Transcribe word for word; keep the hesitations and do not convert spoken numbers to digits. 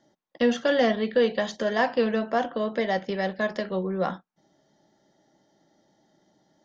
Euskal Herriko Ikastolak Europar Kooperatiba Elkarteko burua.